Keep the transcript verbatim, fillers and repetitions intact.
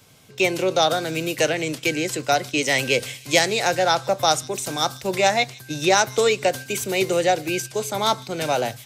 केंद्रों द्वारा नवीनीकरण इनके लिए स्वीकार किए जाएंगे। यानी अगर आपका पासपोर्ट समाप्त हो गया है या तो इकतीस मई दो हज़ार बीस को समाप्त होने वाला है,